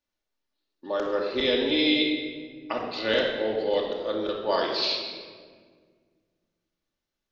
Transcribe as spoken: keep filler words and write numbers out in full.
Mae fy rhieni adre o fod yn y gwaith.